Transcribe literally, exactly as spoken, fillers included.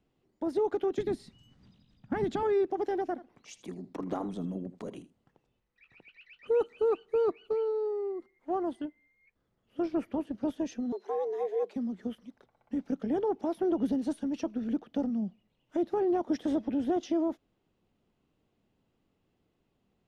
Пази го като очите си. Хайде, чао и попътен вятър. Ще го продам за много пари. Хвана се. Всъщност този просто ще му направи най-великия магиосник. Но е прекалено опасно да го занеса сами чак до Велико Търново. А и това ли някой ще заподозре, че е в